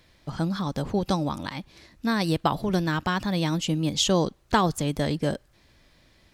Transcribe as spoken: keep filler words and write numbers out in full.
有很好的互动往来，那也保护了拿巴他的羊群免受盗贼的一个